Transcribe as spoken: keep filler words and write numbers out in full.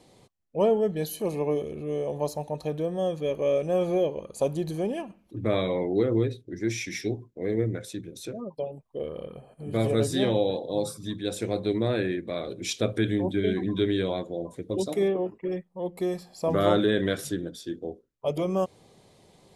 Ouais, ouais, bien sûr, je re- je- on va se rencontrer demain vers neuf heures. Ça te dit de venir? Bah ouais, ouais, je suis chaud. Ouais, ouais, merci, bien sûr. Ouais, donc, euh, je Bah dirais vas-y, on, bien. on se dit bien sûr à demain et bah je t'appelle une, Ok, de- une demi-heure avant. On fait comme ça? ok, ok, ok, ça me Bah va. allez, merci, merci. Bon. À demain.